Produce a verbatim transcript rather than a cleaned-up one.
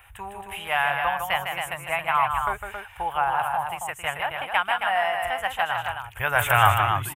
tout, puis un bon service, une gang en feu pour euh, affronter cette période qui est quand même euh, très achalandante. Très achalandante.